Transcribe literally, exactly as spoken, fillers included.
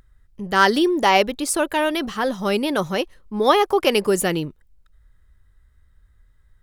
ডালিম ডায়েবেটিছৰ কাৰণে ভাল হয় নে নহয় মই আকৌ কেনেকৈ জানিম?